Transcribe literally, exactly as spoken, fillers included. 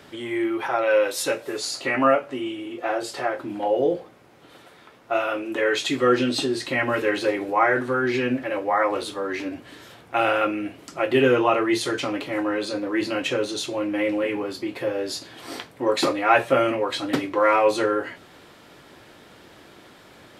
you how to set this camera up, the Aztec Mole. Um, there's two versions to this camera. There's a wired version and a wireless version. Um, I did a lot of research on the cameras, and the reason I chose this one mainly was because it works on the iPhone, it works on any browser.